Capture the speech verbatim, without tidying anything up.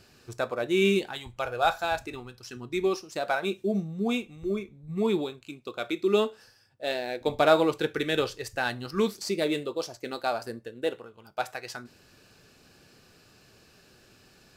Está por allí, hay un par de bajas, tiene momentos emotivos. O sea, para mí un muy, muy, muy buen quinto capítulo. Eh, comparado con los tres primeros está años luz. Sigue habiendo cosas que no acabas de entender, porque con la pasta que se han...